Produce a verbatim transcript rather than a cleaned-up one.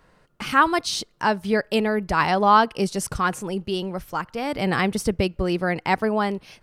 how much of your inner dialogue is just constantly being reflected. And I'm just a big believer in everyone